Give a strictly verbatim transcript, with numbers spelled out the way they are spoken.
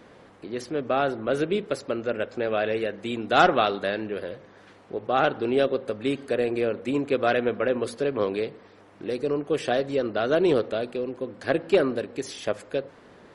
कि जिसमें बाज मजहबी पस मंजर रखने वाले या दीनदार वालिदैन जो हैं वो बाहर दुनिया को तबलीग करेंगे और दीन के बारे में बड़े मुस्तरब होंगे, लेकिन उनको शायद ये अंदाज़ा नहीं होता कि उनको घर के अंदर किस शफकत